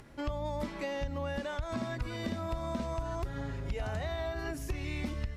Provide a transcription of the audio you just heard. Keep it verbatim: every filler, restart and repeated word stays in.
lo que no era yo, y a él sí